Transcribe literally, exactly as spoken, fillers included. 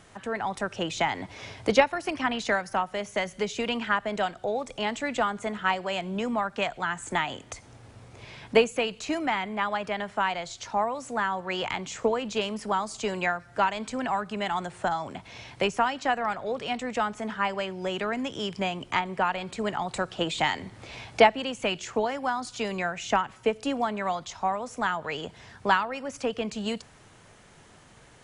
after an altercation. The Jefferson County Sheriff's Office says the shooting happened on Old Andrew Johnson Highway in New Market last night. They say two men, now identified as Charles Lowry and Troy James Wells Junior, got into an argument on the phone. They saw each other on Old Andrew Johnson Highway later in the evening and got into an altercation. Deputies say Troy Wells Junior shot fifty-one-year-old Charles Lowry. Lowry was taken to Utah.